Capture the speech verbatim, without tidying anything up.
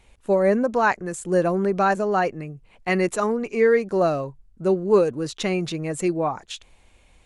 For in the blackness lit only by the lightning and its own eerie glow, the wood was changing as he watched.